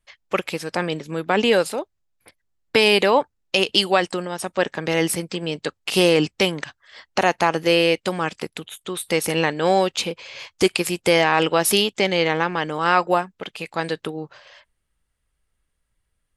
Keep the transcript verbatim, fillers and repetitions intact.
porque eso también es muy valioso, pero eh, igual tú no vas a poder cambiar el sentimiento que él tenga. Tratar de tomarte tus, tus tés en la noche, de que si te da algo así, tener a la mano agua, porque cuando tú